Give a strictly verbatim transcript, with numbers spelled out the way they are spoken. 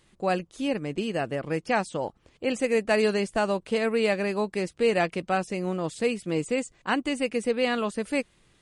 cualquier medida de rechazo. El secretario de Estado Kerry agregó que espera que pasen unos seis meses antes de que se vean los efectos.